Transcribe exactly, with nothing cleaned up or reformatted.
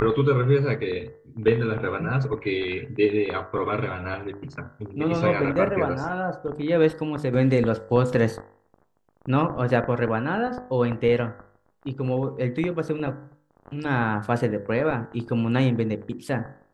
Pero tú te refieres a que venden las rebanadas o que debe a probar rebanadas de pizza y No, no, quizá no, a vender repartirlas. rebanadas, porque ya ves cómo se venden los postres, ¿no? O sea, por rebanadas o entero. Y como el tuyo va a ser una, una fase de prueba, y como nadie vende pizza,